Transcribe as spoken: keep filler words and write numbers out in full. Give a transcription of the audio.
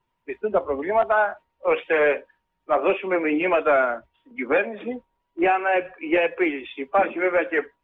λυθούν τα προβλήματα, ώστε να δώσουμε μηνύματα στην κυβέρνηση για, να, για επίλυση. Υπάρχει βέβαια και